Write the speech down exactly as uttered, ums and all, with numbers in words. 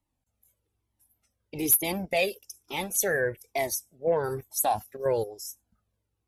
It is then baked and served as warm soft rolls.